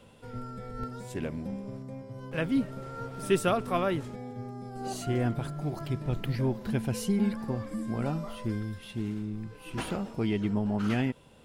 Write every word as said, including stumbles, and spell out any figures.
C'est l'amour. La vie, c'est ça, le travail. C'est un parcours qui n'est pas toujours très facile, quoi. Voilà, c'est, c'est, c'est ça, quoi. Il y a des moments bien.